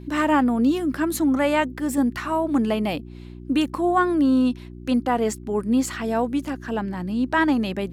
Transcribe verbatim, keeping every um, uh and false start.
भारा न'नि ओंखाम संग्राया गोजोनथाव मोनलायनाय, बेखौ आंनि पिन्टारेस्ट ब'र्डनि सायाव बिथा खालामनानै बानायनाय बायदि!